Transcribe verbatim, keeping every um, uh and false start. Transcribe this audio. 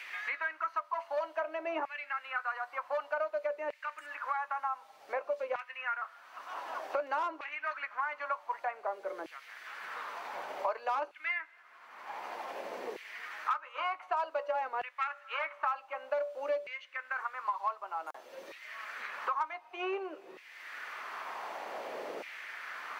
नहीं तो इनको सबको फोन करने में ही हमारी नानी याद आ जाती है। फोन करो तो कहते हैं कब लिखवाया था नाम, मेरे को तो याद नहीं आ रहा। तो नाम वही लोग लिखवाएं जो लोग फुल टाइम काम करना चाहते हैं। और लास्ट में अब एक साल बचा है हमारे पास, एक साल के अंदर पूरे देश के अंदर हमें माहौल बनाना है। तो हमें तीन